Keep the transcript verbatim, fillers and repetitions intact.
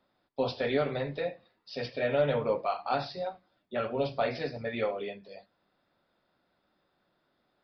Posteriormente, se estrenó en Europa, Asia y algunos países de Medio Oriente.